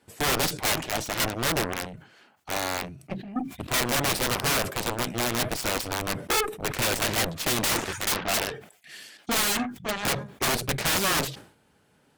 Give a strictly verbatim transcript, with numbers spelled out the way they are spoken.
before this podcast, I had another one. Um, mm-hmm. Probably nobody's ever heard of because it went nine episodes and I went because I had to change it to think about it. Yeah, yeah. It was because I was